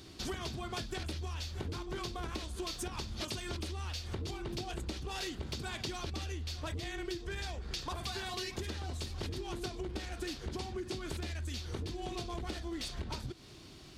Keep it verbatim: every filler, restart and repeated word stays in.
Round boy, my death spot. I built my house on top of Salem's Lot. One porch, bloody, backyard money, like Enemyville. My family kills. Force of humanity drove me to insanity. Through all of my rivalries, I